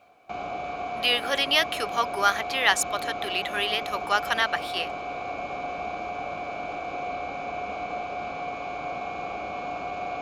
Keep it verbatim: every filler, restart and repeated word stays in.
দীৰ্ঘদিনীয়া ক্ষোভক গুৱাহাটীৰ ৰাজপথত তুলি ধৰিলে ঢকুৱাখনাবাসীয়ে।